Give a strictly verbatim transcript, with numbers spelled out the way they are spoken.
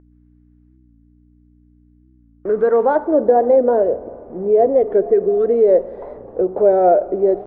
Verovatno da nema nijedne kategorije koja je